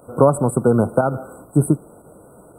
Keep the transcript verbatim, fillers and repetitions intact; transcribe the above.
próximo ao supermercado, que fica